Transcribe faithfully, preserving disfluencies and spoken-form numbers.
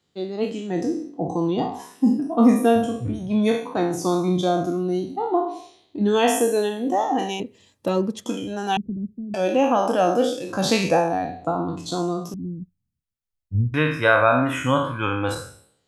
şeylere girmedim o konuya. O yüzden çok bilgim yok hani son güncel durumla ilgili ama üniversite döneminde hani dalgıç kulübünden arkadaşlar öyle haldır haldır Kaş'a giderler dalmak için, onu hatırlıyorum. Evet ya, ben de şunu hatırlıyorum mesela.